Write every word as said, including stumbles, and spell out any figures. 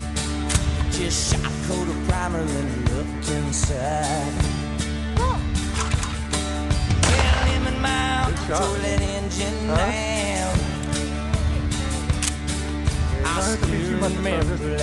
Just shot a coat of primer and looked inside. Yeah, lemon mouth, toilet engine huh? down. I still remember